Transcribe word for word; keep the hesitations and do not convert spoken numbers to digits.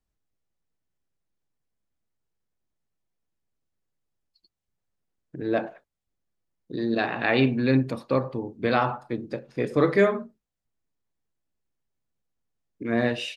لا. اللعيب اللي انت اخترته بيلعب في الد... في افريقيا. ماشي.